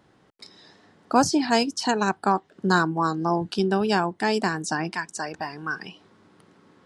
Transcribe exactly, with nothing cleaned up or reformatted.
嗰次喺赤鱲角南環路見到有雞蛋仔格仔餅賣